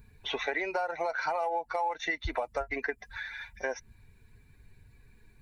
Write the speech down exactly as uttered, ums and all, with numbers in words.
suferind, dar la, ca, ca orice echipă, atât din cât